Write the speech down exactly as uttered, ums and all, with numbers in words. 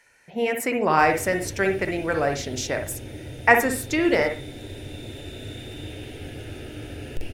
enhancing lives and strengthening relationships. As a student,